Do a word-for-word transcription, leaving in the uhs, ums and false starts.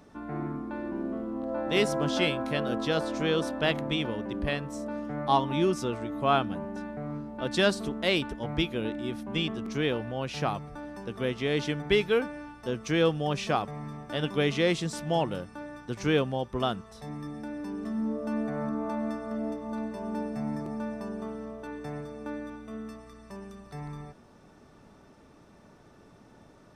This machine can adjust drill spec bevel depends on user requirement. Adjust to eight or bigger if need the drill more sharp. The graduation bigger, the drill more sharp, and the graduation smaller, the drill more blunt.